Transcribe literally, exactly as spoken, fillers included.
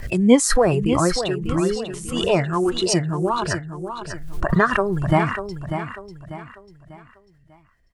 In this way, the this oyster way, breathes the air which is in the water. But not only that.